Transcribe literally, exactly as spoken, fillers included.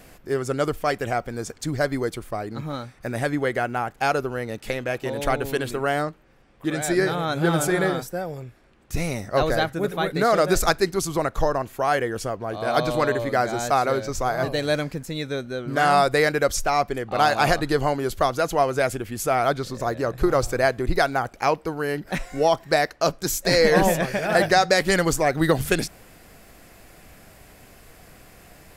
It was another fight that happened. There's two heavyweights were fighting, uh-huh. and the heavyweight got knocked out of the ring and came back in Holy and tried to finish the round. You crap. didn't see it? No, you no, haven't seen no. it? It's that one. Damn. Okay. That was after the with, fight. With, no, no. This I think this was on a card on Friday or something like that. Oh, I just wondered if you guys gotcha. saw it. I was just like, did oh. they let him continue the? the no, nah, they ended up stopping it. But oh. I, I had to give homie his props. That's why I was asking if you saw it. I just was yeah. like, yo, kudos to that dude. He got knocked out the ring, walked back up the stairs, oh and got back in and was like, we gonna finish.